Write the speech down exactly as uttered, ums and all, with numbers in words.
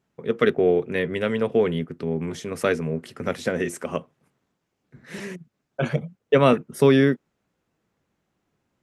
やっぱりこうね、南の方に行くと虫のサイズも大きくなるじゃないですか。いや、まあ、そういう